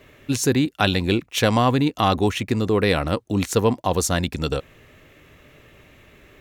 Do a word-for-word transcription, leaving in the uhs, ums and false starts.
സംവത്സരി അല്ലെങ്കിൽ ക്ഷമാവനി ആഘോഷിക്കുന്നതോടെയാണ് ഉത്സവം അവസാനിക്കുന്നത്.